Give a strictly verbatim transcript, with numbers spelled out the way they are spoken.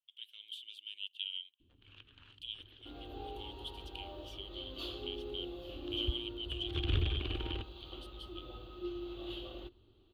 Napríklad musíme zmeniť to, ako akustické si vybavíme priestor, takže hovoríme počuť, že to je vlastnosti.